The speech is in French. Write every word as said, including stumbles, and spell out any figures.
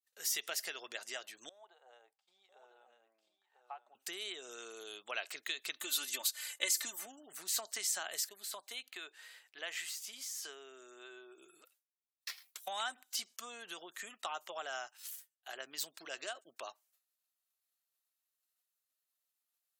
c'est Pascal Roberdière du Monde euh, qui euh, racontait euh, voilà, quelques, quelques audiences. Est-ce que vous, vous sentez ça? Est-ce que vous sentez que la justice euh, prend un petit peu de recul par rapport à la, à la maison Poulaga ou pas?